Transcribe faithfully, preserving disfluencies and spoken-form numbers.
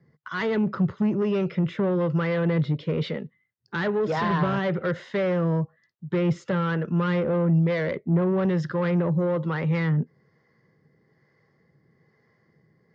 I am completely in control of my own education. I will yeah. survive or fail based on my own merit. No one is going to hold my hand.